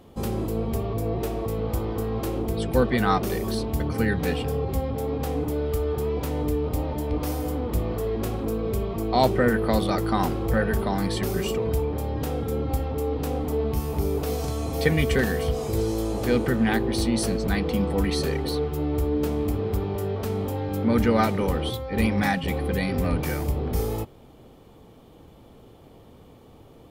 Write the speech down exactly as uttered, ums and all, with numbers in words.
Scorpion Optics, a clear vision. all predator calls dot com, Predator Calling Superstore. Timney Triggers, field-proven accuracy since nineteen forty-six. Mojo Outdoors, it ain't magic if it ain't Mojo.